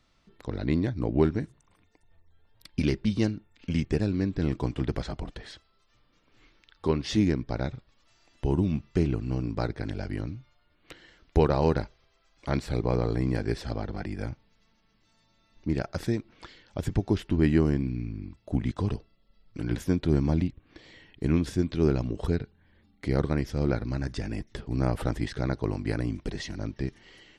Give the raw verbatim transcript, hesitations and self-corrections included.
con la niña, no vuelve, y le pillan literalmente en el control de pasaportes. Consiguen parar, por un pelo no embarcan el avión, por ahora han salvado a la niña de esa barbaridad. Mira, hace, hace poco estuve yo en Kulikoro, en el centro de Mali, en un centro de la mujer que ha organizado la hermana Janet, una franciscana colombiana impresionante,